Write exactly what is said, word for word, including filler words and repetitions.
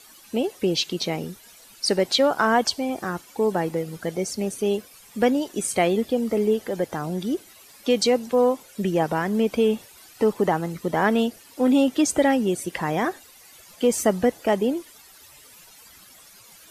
میں پیش کی جائیں۔ سو بچوں، آج میں آپ کو بائبل مقدس میں سے بنی اسرائیل کے متعلق بتاؤں گی کہ جب وہ بیابان میں تھے تو خداوند خدا نے انہیں کس طرح یہ سکھایا کہ سبت کا دن